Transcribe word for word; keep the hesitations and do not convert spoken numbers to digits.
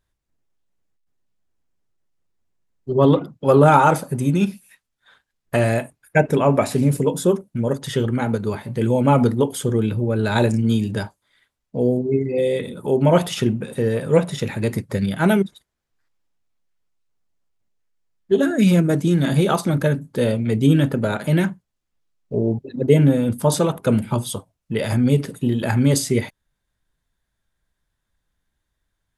والله والله عارف اديني. آه خدت الاربع سنين في الاقصر، ما رحتش غير معبد واحد اللي هو معبد الاقصر اللي هو اللي على النيل ده. و... وما رحتش الب... آه، رحتش الحاجات التانية انا. لا، هي مدينة، هي اصلا كانت آه، مدينة تبع قنا، وبعدين انفصلت كمحافظة لأهمية للأهمية السياحية.